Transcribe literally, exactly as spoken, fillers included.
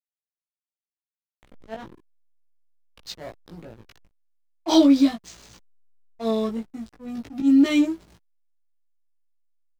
Yeah. Shit, I'm good. Oh yes! Oh, this is going to be nice.